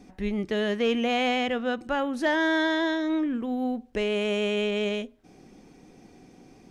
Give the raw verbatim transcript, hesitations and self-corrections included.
Punte de l'herbe pausant lo peu.